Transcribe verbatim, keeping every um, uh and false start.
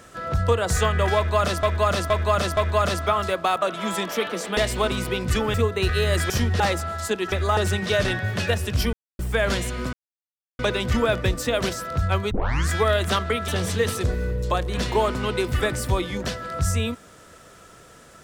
Put us under what God is, what God is, what God is, what God is bounded by, but using trickish man. That's what he's been doing. Fill their ears with truth lies, so the red lies isn't getting. That's the true difference. But then you have been cherished, and with these words I'm bringing sense. Listen, but the God know they vex for you. See.